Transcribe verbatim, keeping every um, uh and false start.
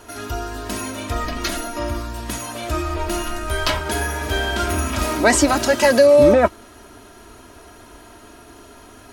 Voici votre cadeau. Merci.